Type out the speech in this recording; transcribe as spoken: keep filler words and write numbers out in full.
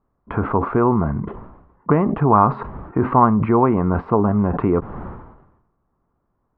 to fulfillment. Grant to us, who find joy in the solemnity of